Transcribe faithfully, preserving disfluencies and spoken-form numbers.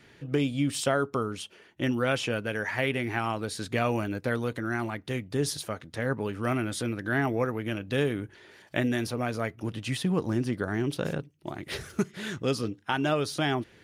be usurpers in Russia that are hating how this is going, that they're looking around like, dude, this is fucking terrible. He's running us into the ground. What are we going to do? And then somebody's like, well, did you see what Lindsey Graham said? Like, listen, I know it sounds